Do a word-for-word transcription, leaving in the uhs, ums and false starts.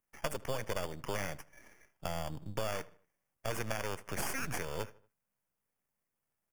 That's a point that I would grant. Um, but as a matter of procedure,